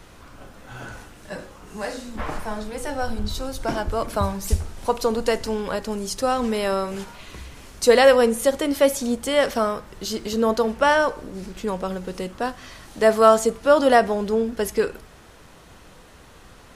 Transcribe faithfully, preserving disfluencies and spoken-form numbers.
Euh, moi, je, enfin, je voulais savoir une chose par rapport... Enfin, c'est propre sans doute à ton, à ton histoire, mais euh, tu as l'air d'avoir une certaine facilité... Enfin, je, je n'entends pas, ou tu n'en parles peut-être pas, d'avoir cette peur de l'abandon, parce que...